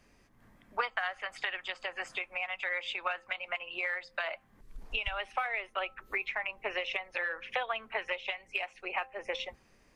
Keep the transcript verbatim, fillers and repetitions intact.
with us instead of just as a student manager as she was many, many years. But, you know, as far as like returning positions or filling positions, yes, we have positions